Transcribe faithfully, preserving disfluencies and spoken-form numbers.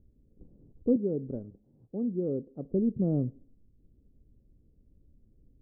Что делает бренд? Он делает абсолютно